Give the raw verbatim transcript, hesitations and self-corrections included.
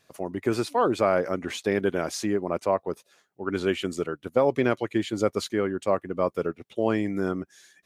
platform, because as far as I understand it and I see it when I talk with organizations that are developing applications at the scale you're talking about, that are deploying them